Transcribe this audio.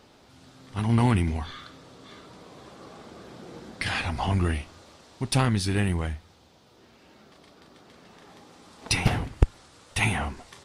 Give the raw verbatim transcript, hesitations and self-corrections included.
I don't know anymore. God, I'm hungry. What time is it anyway? Damn. Damn.